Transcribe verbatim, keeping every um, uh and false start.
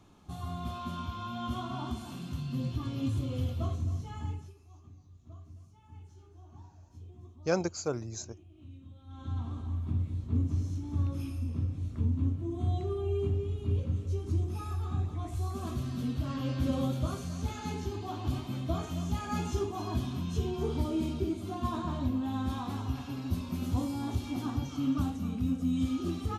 Яндекс Алисы.